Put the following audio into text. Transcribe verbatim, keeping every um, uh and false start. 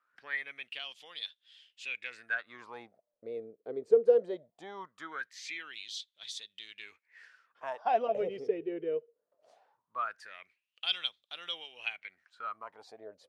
playing them in California. So doesn't that usually mean... I mean, sometimes they do do a series. I said do-do. Uh, I love when you say do-do. But um, I don't know. I don't know what will happen. So I'm not going to sit here and